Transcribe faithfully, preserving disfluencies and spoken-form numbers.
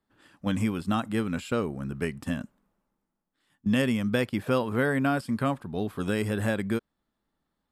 when he was not given a show in the big tent. Nettie and Becky felt very nice and comfortable, for they had had a good